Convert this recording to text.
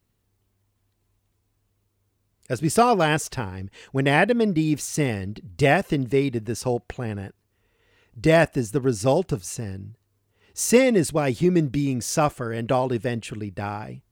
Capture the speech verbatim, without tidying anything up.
As we saw last time, when Adam and Eve sinned, death invaded this whole planet. Death is the result of sin. Sin is why human beings suffer and all eventually die.